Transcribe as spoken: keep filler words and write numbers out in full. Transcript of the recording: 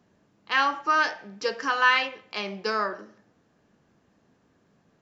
Alferd Jacalyn and Derl